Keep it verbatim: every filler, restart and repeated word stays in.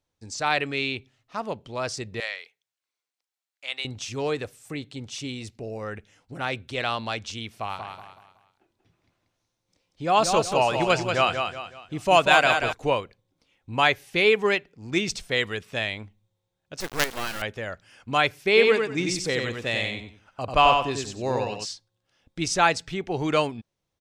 inside of me. Have a blessed day. And enjoy the freaking cheese board when I get on my G five. He also, he also followed, he wasn't, he wasn't done. done. He followed, he followed that, that up with, quote, my favorite, least favorite thing, that's a great line right there. My favorite, favorite least favorite, favorite thing about, about this world, besides people who don't